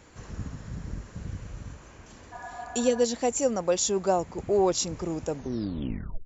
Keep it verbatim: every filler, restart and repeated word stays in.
и я даже хотел на большую галку очень круто